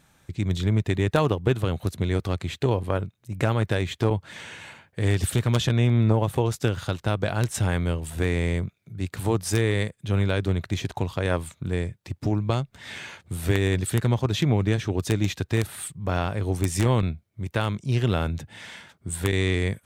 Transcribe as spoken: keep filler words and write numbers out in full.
אימג' לימיטד, היא הייתה עוד הרבה דברים חוץ מלהיות רק אשתו, אבל היא גם הייתה אשתו. לפני כמה שנים נורה פורסטר חלתה באלצהיימר, ובעקבות זה ג'וני ליידון הקדיש את כל חייו לטיפול בה, ולפני כמה חודשים הוא הודיע שהוא רוצה להשתתף באירוויזיון מטעם אירלנד, ו...